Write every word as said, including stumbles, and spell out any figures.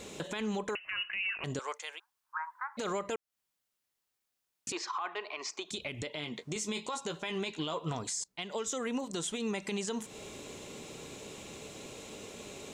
The fan motor and the rotary. The rotor is hardened and sticky at the end. This may cause the fan make loud noise. And also remove the swing mechanism.